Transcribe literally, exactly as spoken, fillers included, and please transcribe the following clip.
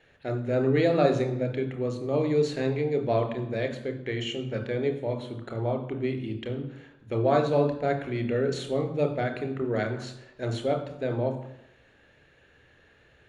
and then realizing that it was no use hanging about in the expectation that any fox would come out to be eaten, the wise old pack leader swung the pack into ranks and swept them off